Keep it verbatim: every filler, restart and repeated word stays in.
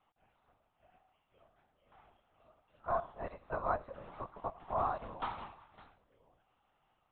Как нарисовать рыбок в аквариуме?